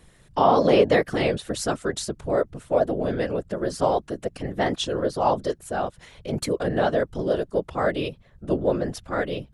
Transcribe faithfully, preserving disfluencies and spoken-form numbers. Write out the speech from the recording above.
All laid their claims for suffrage support before the women, with the result that the convention resolved itself into another political party, the Woman's Party.